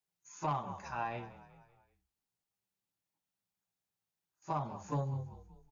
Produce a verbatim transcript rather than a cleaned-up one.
放开，放风，